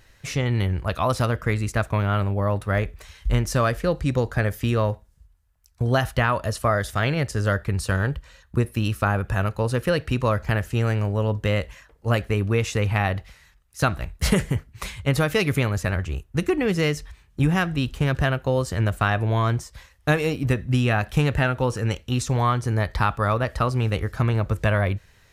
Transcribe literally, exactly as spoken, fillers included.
and like all this other crazy stuff going on in the world, right? And so I feel people kind of feel left out as far as finances are concerned with the Five of Pentacles. I feel like people are kind of feeling a little bit like they wish they had something. And so I feel like you're feeling this energy. The good news is you have the King of Pentacles and the Five of Wands. I mean, the, the uh, King of Pentacles and the Ace of Wands in that top row. That tells me that you're coming up with better ideas.